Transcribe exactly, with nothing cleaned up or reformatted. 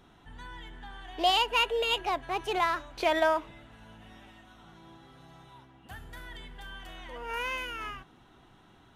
मेरे साथ मेरे घर पर चलो। चलो।